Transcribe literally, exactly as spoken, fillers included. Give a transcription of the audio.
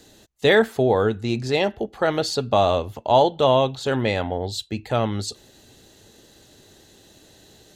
Therefore, the example premise above, all dogs are mammals, becomes